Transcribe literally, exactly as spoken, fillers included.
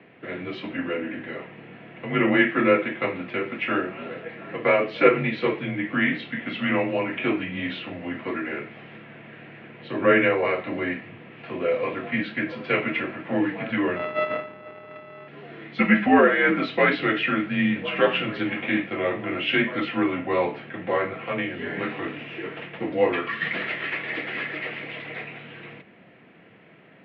and this will be ready to go. I'm going to wait for that to come to temperature about seventy something degrees because we don't want to kill the yeast when we put it in. So right now we'll have to wait till that other piece gets to temperature before we can do our... So before I add the spice mixture, the instructions indicate that I'm going to shake this really well to combine the honey and the liquid, the water.